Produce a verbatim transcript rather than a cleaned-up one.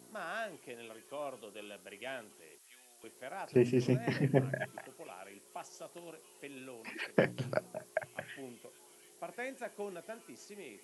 ma anche nel ricordo del brigante più efferato, sì, sì, sì. ma anche più popolare, il passatore Pelloni, appunto. Partenza con tantissimi